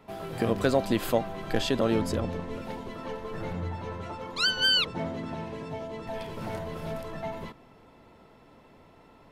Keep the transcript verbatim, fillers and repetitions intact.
que représentent les fans cachés dans les hautes herbes.